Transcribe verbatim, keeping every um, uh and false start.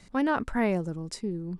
Why not pray a little, too?